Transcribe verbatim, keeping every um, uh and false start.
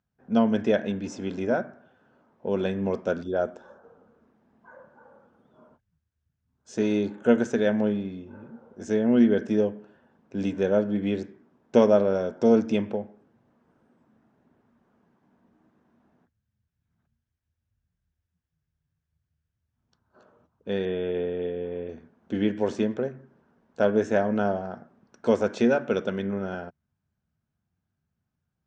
No, mentira, ¿invisibilidad o la inmortalidad? Sí, creo que sería muy, sería muy divertido literal vivir toda la- todo el tiempo. eh, Vivir por siempre. Tal vez sea una cosa chida, pero también una...